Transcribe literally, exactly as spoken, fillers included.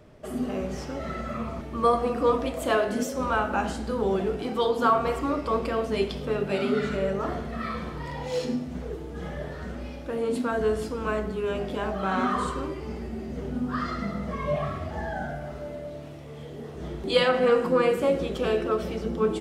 É isso. Vou vir com o pincel de esfumar abaixo do olho e vou usar o mesmo tom que eu usei, que foi o berinjela, pra gente fazer esfumadinho aqui abaixo. E eu venho com esse aqui, que é o que eu fiz o pontinho